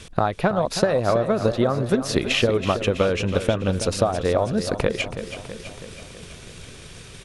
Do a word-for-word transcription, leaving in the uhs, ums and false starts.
I cannot say, however, that young Vincy showed much aversion to feminine society on this occasion.